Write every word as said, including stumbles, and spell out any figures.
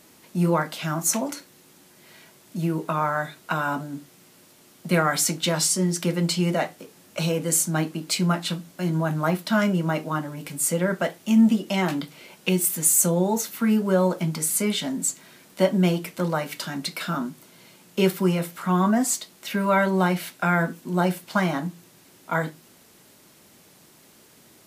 You are counseled. You are, um, there are suggestions given to you that, hey, this might be too much in one lifetime. You might want to reconsider. But in the end, it's the soul's free will and decisions that make the lifetime to come. If we have promised through our life, our life plan, our